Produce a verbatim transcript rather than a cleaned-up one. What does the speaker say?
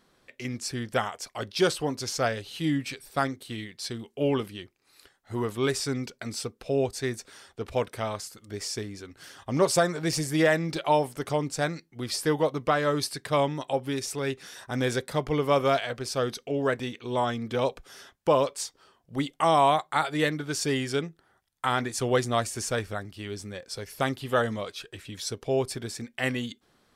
into that, I just want to say a huge thank you to all of you who have listened and supported the podcast this season. I'm not saying that this is the end of the content. We've still got the Bayos to come, obviously, and there's a couple of other episodes already lined up, but we are at the end of the season, and it's always nice to say thank you, isn't it? So thank you very much if you've supported us in any